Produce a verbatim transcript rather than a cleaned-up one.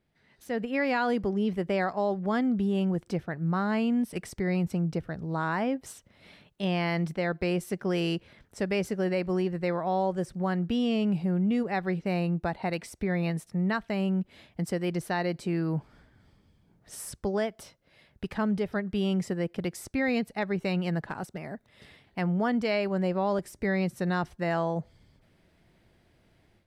So the Ariali believe that they are all one being with different minds, experiencing different lives. And they're basically, so basically they believe that they were all this one being who knew everything but had experienced nothing. And so they decided to split, become different beings so they could experience everything in the Cosmere. And one day when they've all experienced enough, they'll